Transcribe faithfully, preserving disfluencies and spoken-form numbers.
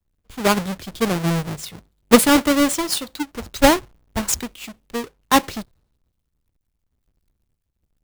pouvoir dupliquer la rénovation. Mais c'est intéressant surtout pour toi parce que tu peux appliquer